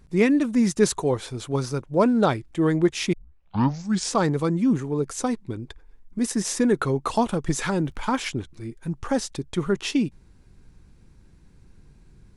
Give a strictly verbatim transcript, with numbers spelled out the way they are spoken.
The end of these discourses was that one night during which she every sign of unusual excitement, Missus Sinico caught up his hand passionately and pressed it to her cheek.